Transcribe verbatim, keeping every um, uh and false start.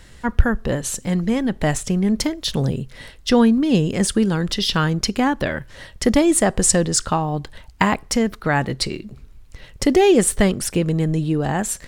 our purpose and manifesting intentionally. Join me as we learn to shine together. Today's episode is called Active Gratitude. Today is Thanksgiving in the U S,